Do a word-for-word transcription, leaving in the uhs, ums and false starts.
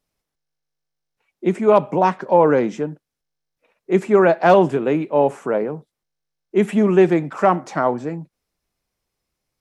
if you are black or Asian, if you're elderly or frail, if you live in cramped housing,